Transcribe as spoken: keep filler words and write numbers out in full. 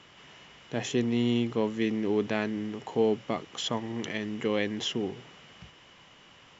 Dhershini Govin Winodan Koh Buck Song and Joanne Soo